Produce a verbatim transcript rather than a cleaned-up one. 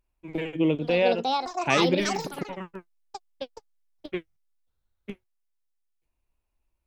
मेरे को लगता है मेरे को यार लगता है यार हाइब्रिड हाइब्रिड